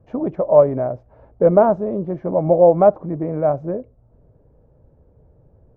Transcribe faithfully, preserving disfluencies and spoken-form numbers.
شوقی که آینه است. به محض اینکه شما مقاومت کنی به این لحظه،